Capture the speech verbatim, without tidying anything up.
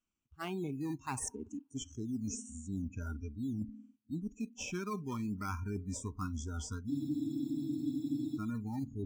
پنج میلیون پس بدید. خیلی بیست زوم کرده بود این بود که چرا با این بهره بیست و پنج درصدی دادن وام